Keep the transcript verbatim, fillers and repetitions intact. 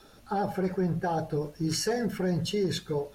Ha frequentato il San Francisco